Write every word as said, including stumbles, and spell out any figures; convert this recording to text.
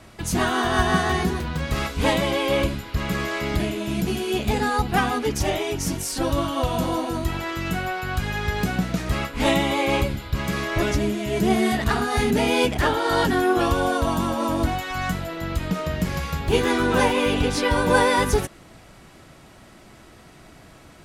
Time. Hey, maybe it all probably takes its toll. Hey, or didn't I make honor roll? Either way, it's your words.